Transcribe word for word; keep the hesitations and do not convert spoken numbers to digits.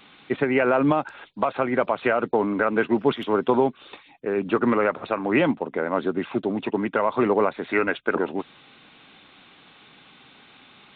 ese día el alma va a salir a pasear con grandes grupos y sobre todo eh, yo que me lo voy a pasar muy bien, porque además yo disfruto mucho con mi trabajo y luego las sesiones, espero que os guste.